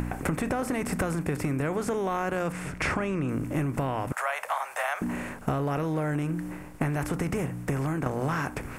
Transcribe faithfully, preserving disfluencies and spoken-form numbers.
From two thousand eight to two thousand fifteen, there was a lot of training involved, right, on them, a lot of learning, and that's what they did. They learned a lot.